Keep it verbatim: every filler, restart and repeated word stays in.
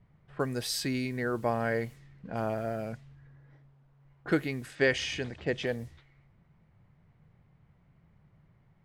from the sea nearby, uh, cooking fish in the kitchen.